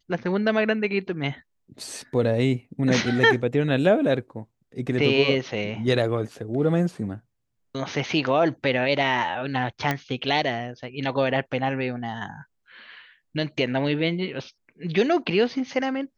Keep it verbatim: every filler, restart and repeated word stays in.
la segunda más grande que tomé. Ps, Por ahí, una que la que patearon al lado del arco y que le Sí, tocó sí. y era gol, seguro más encima. No sé si gol, pero era una chance clara. O sea, y no cobrar penal es una. No entiendo muy bien. Yo, yo no creo sinceramente